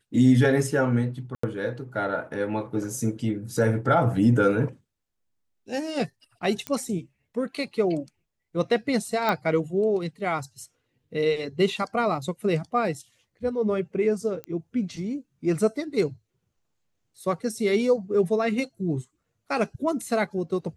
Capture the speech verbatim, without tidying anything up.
E gerenciamento de projeto, cara, é uma coisa assim que serve para a vida, né? É, aí tipo assim, por que que eu eu até pensei, ah, cara, eu vou, entre aspas, é, deixar pra lá. Só que eu falei, rapaz, criando ou não a empresa, eu pedi e eles atenderam. Só que assim, aí eu, eu vou lá e recuso. Cara, quando será que eu vou ter outra